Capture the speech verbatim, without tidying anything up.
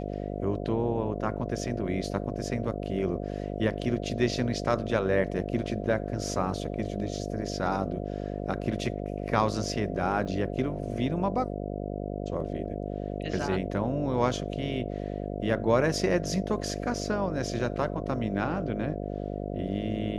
eu tô, tá acontecendo isso, tá acontecendo aquilo, e aquilo te deixa no estado de alerta, e aquilo te dá cansaço, aquilo te deixa estressado, aquilo te causa ansiedade, e aquilo vira uma bagunça na sua vida. Quer dizer, Exato. então eu acho que, e agora essa é desintoxicação, né? Você já tá contaminado, né? E,